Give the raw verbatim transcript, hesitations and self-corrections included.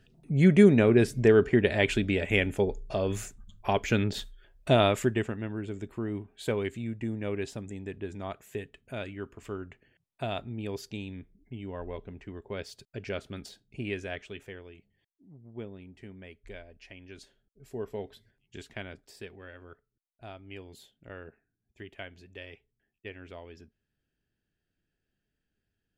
You do notice there appear to actually be a handful of options uh, for different members of the crew. So if you do notice something that does not fit uh, your preferred uh, meal scheme, you are welcome to request adjustments. He is actually fairly willing to make uh, changes for folks. Just kind of sit wherever. Uh, meals are three times a day. Dinner's always a